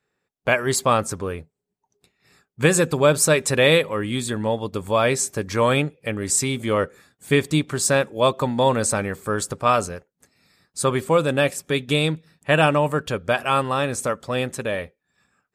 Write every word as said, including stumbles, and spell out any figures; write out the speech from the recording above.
Bet responsibly. Visit the website today or use your mobile device to join and receive your fifty percent welcome bonus on your first deposit. So before the next big game, head on over to Bet Online and start playing today.